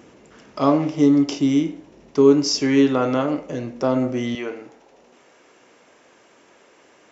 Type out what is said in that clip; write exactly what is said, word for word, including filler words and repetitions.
Ang Hin Kee Tun Sri Lanang and Tan Biyun